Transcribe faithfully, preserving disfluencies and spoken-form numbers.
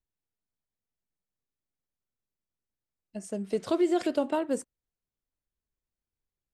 Ça me fait trop plaisir que tu en parles parce